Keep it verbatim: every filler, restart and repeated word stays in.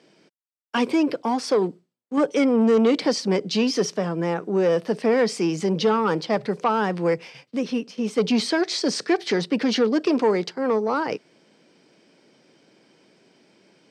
I think also, well, in the New Testament, Jesus found that with the Pharisees in John chapter five, where the, he, he said, you search the scriptures because you're looking for eternal life.